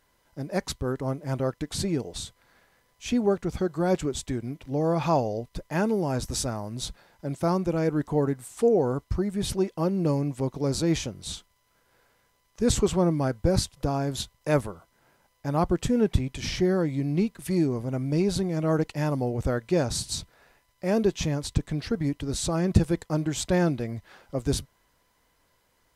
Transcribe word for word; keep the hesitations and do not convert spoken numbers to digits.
an expert on Antarctic seals. She worked with her graduate student, Laura Howell, to analyze the sounds and found that I had recorded four previously unknown vocalizations. This was one of my best dives ever, an opportunity to share a unique view of an amazing Antarctic animal with our guests, and a chance to contribute to the scientific understanding of this